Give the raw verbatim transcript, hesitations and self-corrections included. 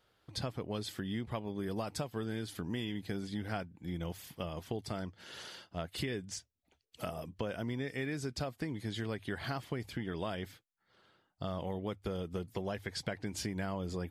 tough it was for you, probably a lot tougher than it is for me because you had, you know, f- uh, full-time uh, kids. Uh, but I mean, it, it is a tough thing because you're like, you're halfway through your life, uh, or what the, the, the life expectancy now is like